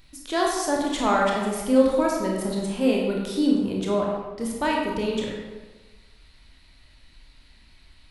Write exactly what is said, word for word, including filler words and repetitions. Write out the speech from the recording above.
Just such a charge as a skilled horseman such as Haig would keenly enjoy, despite the danger.